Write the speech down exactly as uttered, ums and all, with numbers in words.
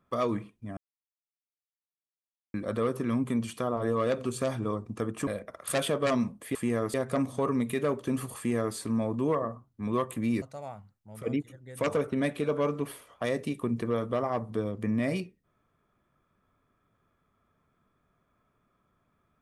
قوي يعني. الادوات اللي ممكن تشتغل عليها هو يبدو سهل، هو انت بتشوف خشبة في- فيها فيها كام خرم كده وبتنفخ فيها، بس الموضوع موضوع اه كبير. طبعا موضوع فدي كبير جدا. فترة ما كده برضو في حياتي كنت ب- بلعب بالناي.